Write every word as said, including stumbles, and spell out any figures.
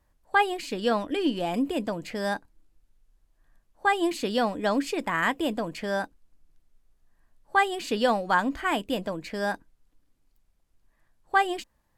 欢迎使用绿源电动车。欢迎使用荣仕达电动车。欢迎使用王泰电动车。欢迎